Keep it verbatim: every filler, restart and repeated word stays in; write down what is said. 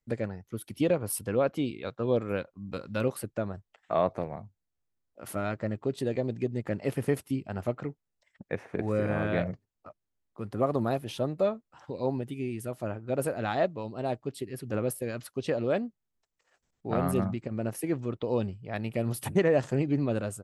ده كان فلوس كتيرة، بس دلوقتي يعتبر ب- ده رخص الثمن. اه طبعا. فكان الكوتش ده جامد جدا، كان اف خمسين انا فاكره. اف خمسين اه جامد. وكنت باخده معايا في الشنطة واول ما تيجي يصفر جرس الالعاب بقوم انا الكوتش الاسود ده لابس لابس كوتشي الوان وانزل اه بيه، كان بنفسجي في برتقاني يعني، كان مستحيل يدخلوني بيه المدرسة.